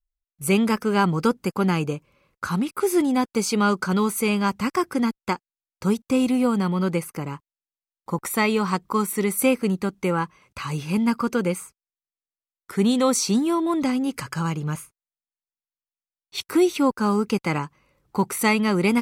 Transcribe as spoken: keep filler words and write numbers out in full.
全額が戻ってこないで紙くずになってしまう可能性が高くなったと言っているようなものですから、国債を発行する政府にとっては大変なことです。国の信用問題に関わります。低い評価を受けたら国債が売れなく